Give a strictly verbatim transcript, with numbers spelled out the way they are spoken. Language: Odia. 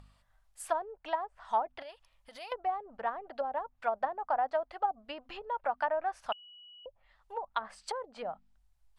ସନ୍‌ଗ୍ଲାସ୍ ହଟ୍‌ରେ ରେ-ବ୍ୟାନ୍ ବ୍ରାଣ୍ଡ ଦ୍ୱାରା ପ୍ରଦାନ କରାଯାଉଥିବା ବିଭିନ୍ନ ପ୍ରକାରର ମୁଁ ଆଶ୍ଚର୍ଯ୍ୟ।